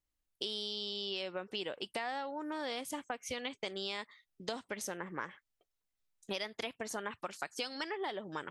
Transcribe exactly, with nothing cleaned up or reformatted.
y el vampiro. Y cada uno de esas facciones tenía dos personas más. Eran tres personas por facción, menos la de los humanos.